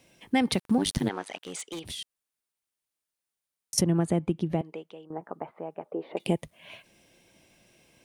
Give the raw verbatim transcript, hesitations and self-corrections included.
Nem csak most, hanem az egész év. Köszönöm az eddigi vendégeimnek a beszélgetéseket.